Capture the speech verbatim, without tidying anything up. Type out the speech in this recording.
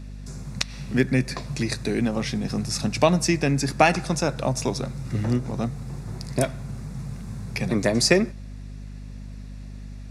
wird nicht gleich tönen wahrscheinlich. Und es könnte spannend sein, dann sich beide Konzerte anzuhören. Mhm. Oder? Ja. Genau. In dem Sinn.